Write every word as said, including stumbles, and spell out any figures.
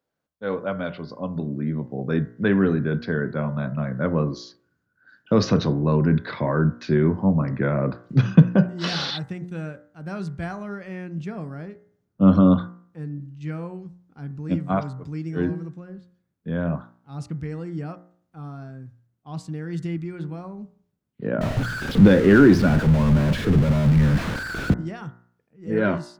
Oh, that match was unbelievable. They they really did tear it down that night. That was that was such a loaded card too. Oh my god. Yeah, I think the uh, that was Balor and Joe, right? Uh huh. And Joe, I believe, was bleeding all over the place. Yeah. Asuka Bailey, yep. Uh, Austin Aries debut as well. Yeah. The Aries Nakamura match could have been on here. Yeah. Aries,